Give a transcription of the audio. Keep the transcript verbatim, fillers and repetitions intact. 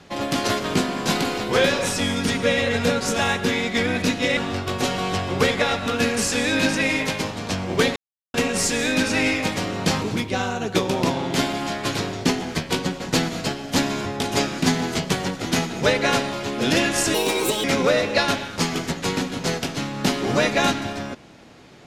Well, Susie, baby, looks like we're good to get. Wake up, little Susie. Wake up, little Susie. We gotta go home. Wake up, little Susie. Wake up. Wake up.